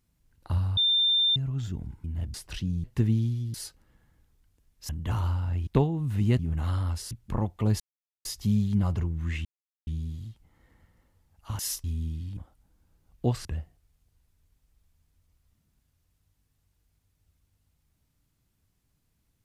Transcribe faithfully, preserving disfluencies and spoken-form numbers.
A rozum nebstřítvíc daj to věd nás proklestí nad růží a s tím osbe.